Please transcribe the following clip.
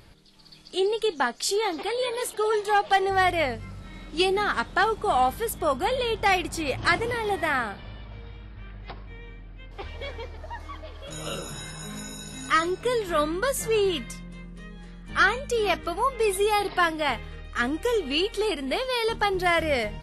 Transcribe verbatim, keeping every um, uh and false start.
இன்னைக்கு பக்ஷி அங்கிள் என்ன school drop பண்ணுவாரு. ஏன்னா அப்பாவுக்கு ஆபீஸ் போக லேட் ஆயிடுச்சு, அதனாலதான். அங்கிள் ரொம்ப ஸ்வீட். ஆன்ட்டி எப்பவும் பிஸியா இருப்பாங்க. அங்கிள் வீட்ல இருந்தே வேலை பண்றாரு.